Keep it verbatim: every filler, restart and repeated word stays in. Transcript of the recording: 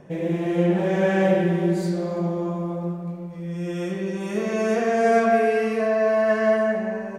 eleison, Kyrie.